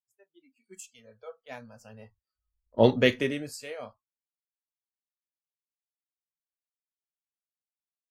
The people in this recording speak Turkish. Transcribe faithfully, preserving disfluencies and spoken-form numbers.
İşte bir, iki, üç gelir. dört gelmez hani. O, beklediğimiz şey o.